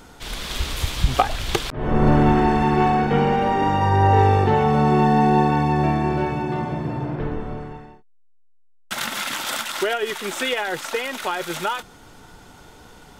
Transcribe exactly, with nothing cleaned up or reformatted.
Bye. Well, you can see our standpipe is not